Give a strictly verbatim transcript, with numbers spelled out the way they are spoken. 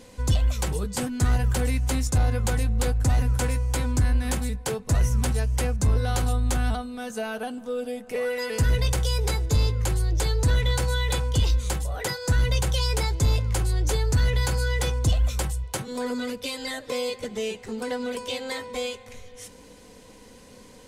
वो जो नार खड़ी थी स्टार बड़ी बेकार खड़ी थी, मैंने भी तो पास में जाके बोला हम हम सहारनपुर के। मुड़ मुड़ के ना देख देख मुड़ मुड़ के ना देख।